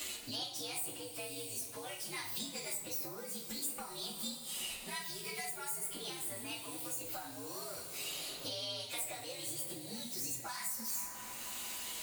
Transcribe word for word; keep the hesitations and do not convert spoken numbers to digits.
né, que é a Secretaria de Esporte na vida das pessoas e principalmente na vida das nossas crianças, né? Como você falou, é, Cascavel existem muitos espaços